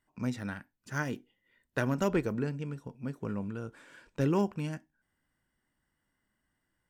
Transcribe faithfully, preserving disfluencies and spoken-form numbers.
ไม่ชนะใช่แต่มันต้องไปกับเรื่องที่ไม่ไม่ควรล้มเลิกแต่โลกเนี้ย